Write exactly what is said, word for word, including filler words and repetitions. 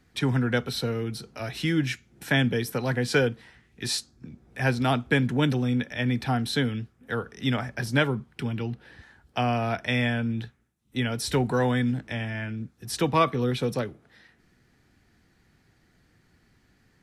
two hundred episodes, a huge fan base that, like I said, is has not been dwindling anytime soon, or, you know, has never dwindled. Uh, and, you know, it's still growing and it's still popular. So it's like,